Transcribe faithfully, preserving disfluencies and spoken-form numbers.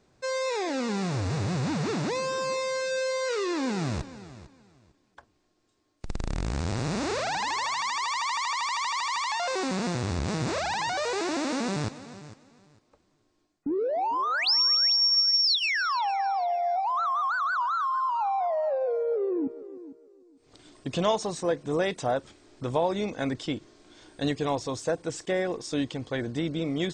You can also select delay type, the volume and the key. And you can also set the scale so you can play the D B music